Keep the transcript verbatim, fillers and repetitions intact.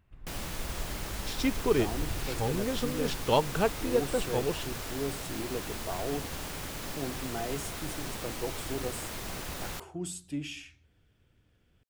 নিশ্চিত করে সঙ্গে সঙ্গে স্টক ঘাটতির একটা সমস্যা। Und meistens ist es dann doch so, dass akustisch